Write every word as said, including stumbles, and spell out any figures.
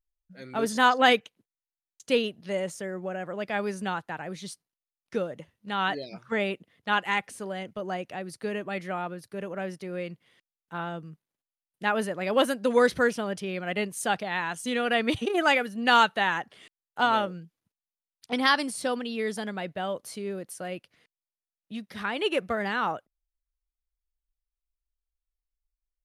And I was not like state this or whatever. Like I was not that. I was just good, not yeah. great, not excellent, but like I was good at my job. I was good at what I was doing. Um, that was it. Like I wasn't the worst person on the team, and I didn't suck ass. You know what I mean? Like I was not that. Um, no. And having so many years under my belt too, it's like you kind of get burnt out.